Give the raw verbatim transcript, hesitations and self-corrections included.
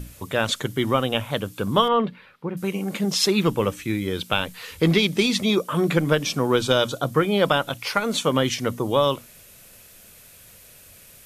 Well, gas could be running ahead of demand would have been inconceivable a few years back. Indeed, these new unconventional reserves are bringing about a transformation of the world